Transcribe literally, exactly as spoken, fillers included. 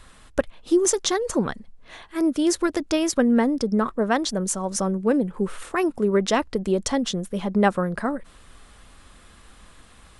But he was a gentleman, and these were the days when men did not revenge themselves on women who frankly rejected the attentions they had never encouraged.